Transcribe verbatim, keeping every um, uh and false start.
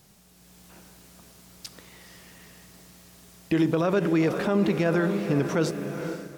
Dearly beloved, we have come together in the presence